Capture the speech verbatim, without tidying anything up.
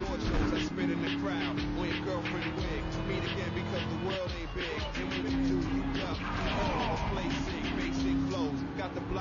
shows I spit in the crowd on your girlfriend wig. Meet again because the world ain't big. And when you do, you duck. Oh, let's play sick, basic flows. Got the block.